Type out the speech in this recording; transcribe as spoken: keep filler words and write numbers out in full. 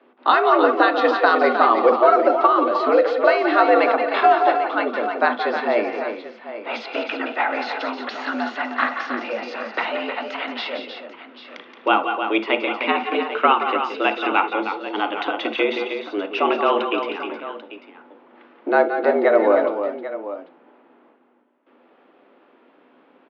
I'm on the Thatcher's family farm with one of the farmers who will explain how they make a perfect pint of Thatcher's haze. They speak in a very strong Somerset accent here, so pay attention. Well, we take a carefully crafted selection of apples and add a touch of juice from the Chonigold eating apple. No, didn't get a word.